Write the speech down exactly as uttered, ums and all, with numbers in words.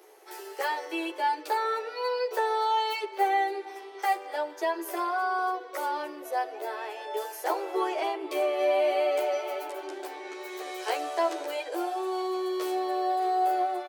càng đi càng tắm tôi thêm hết lòng chăm sóc con dặn ngài được sống vui êm đềm. Thành tâm nguyện ước